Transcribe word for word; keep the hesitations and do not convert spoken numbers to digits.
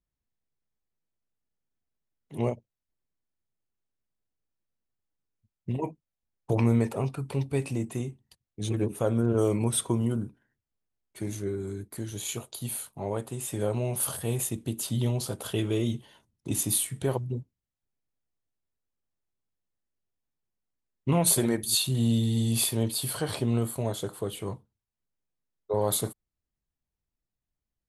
Ouais. Moi, pour me mettre un peu pompette l'été, j'ai le fameux euh, Moscow Mule que je, que je surkiffe. En vrai, t'sais, c'est vraiment frais, c'est pétillant, ça te réveille et c'est super bon. Non, c'est mes petits, c'est mes petits frères qui me le font à chaque fois, tu vois. Alors, à chaque